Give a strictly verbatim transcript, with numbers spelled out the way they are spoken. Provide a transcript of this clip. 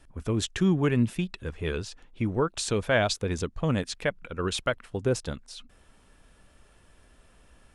With those two wooden feet of his, he worked so fast that his opponents kept at a respectful distance.